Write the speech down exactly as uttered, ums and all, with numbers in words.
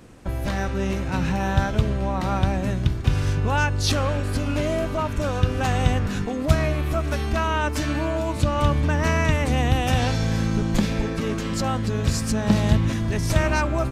Family, I had a wife. I chose to live off the land, away from the gods and rules of man. The people didn't understand. They said I would